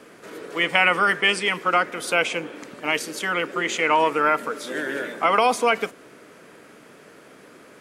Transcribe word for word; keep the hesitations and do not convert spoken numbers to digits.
We have had a very busy and productive session, and I sincerely appreciate all of their efforts. Here, here. I would also like to